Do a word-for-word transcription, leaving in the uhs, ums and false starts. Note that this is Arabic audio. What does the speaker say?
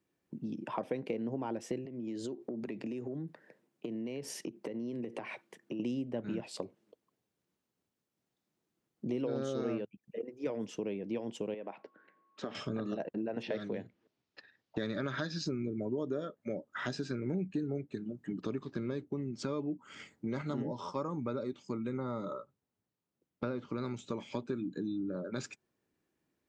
حرفيا كأنهم على سلم يزقوا برجليهم الناس التانيين لتحت. ليه ده م. بيحصل؟ ليه العنصرية دي؟ لأن دي عنصرية دي عنصرية بحتة. صح. أنا اللي أنا شايفه يعني يعني أنا حاسس إن الموضوع ده حاسس إن ممكن ممكن ممكن بطريقة ما يكون سببه إن إحنا م. مؤخرا بدأ يدخل لنا بدأ يدخل لنا مصطلحات الناس